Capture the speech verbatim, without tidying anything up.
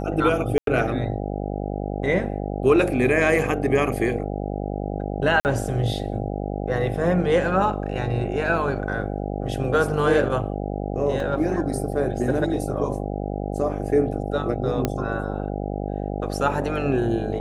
حد بيعرف يقرا يا عم. ايه؟ بقول لك القرايه اي حد بيعرف يقرا. لا بس مش يعني فاهم يقرا، يعني يقرا ويبقى مش مجرد ان هو يقرا. اه يقرا بيقرا فاهم وبيستفاد، بينمي بيستفاد اه الثقافه. صح، فهمتك، الله بالظبط ينور، صح. اه ف- فبصراحة دي من ال...